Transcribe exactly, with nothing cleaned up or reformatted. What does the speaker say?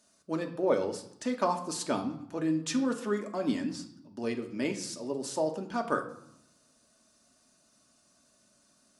When it boils, take off the scum, put in two or three onions, a blade of mace, a little salt and pepper.